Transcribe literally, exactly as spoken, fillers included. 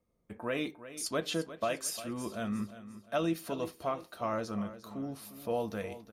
A grey sweatshirt bikes through an alley full of parked cars on a cool fall day.